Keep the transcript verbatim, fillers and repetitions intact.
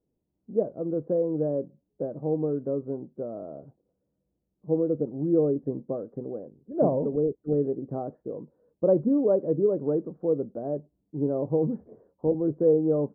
Yeah, I'm just saying that, that Homer doesn't uh, Homer doesn't really think Bart can win. No, the way the way that he talks to him. But I do like I do like right before the bet, you know, Homer Homer saying, you know,